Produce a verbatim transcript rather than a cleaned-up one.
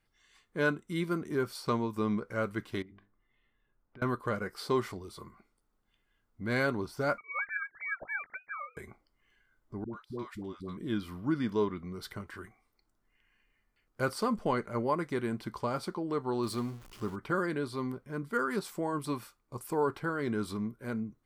And even if some of them advocate democratic socialism, man, was that thing. The word socialism is really loaded in this country. At some point, I want to get into classical liberalism, libertarianism, and various forms of authoritarianism and